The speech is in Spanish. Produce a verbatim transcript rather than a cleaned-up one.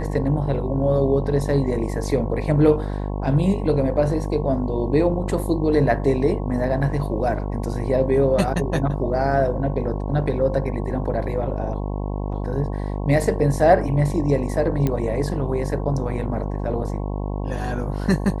tenemos de algún modo u otro esa idealización. Por ejemplo, a mí lo que me pasa es que cuando veo mucho fútbol en la tele, me da ganas de jugar. Entonces ya veo algo, una jugada, una pelota, una pelota que le tiran por arriba a... Entonces me hace pensar y me hace idealizar, me digo, ya, eso lo voy a hacer cuando vaya el martes, algo así. Claro.